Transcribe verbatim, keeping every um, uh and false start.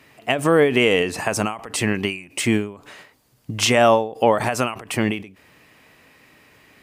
whatever it is has an opportunity to gel or has an opportunity to